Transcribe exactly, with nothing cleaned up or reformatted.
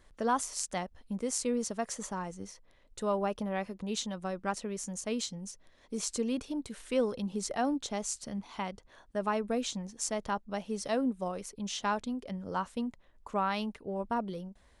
The last step in this series of exercises to awaken a recognition of vibratory sensations is to lead him to feel in his own chest and head the vibrations set up by his own voice in shouting and laughing, crying or babbling.